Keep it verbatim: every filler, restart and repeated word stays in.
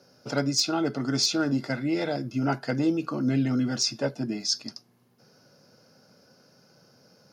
La tradizionale progressione di carriera di un accademico nelle università tedesche.